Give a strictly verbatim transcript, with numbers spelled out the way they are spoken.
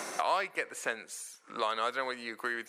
I get the sense, Lionel, I don't know whether you agree with